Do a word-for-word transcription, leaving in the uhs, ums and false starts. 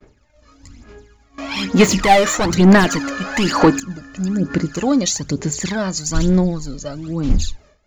Если ты айфон тринадцать и ты хоть к нему притронешься, то ты сразу занозу загонишь.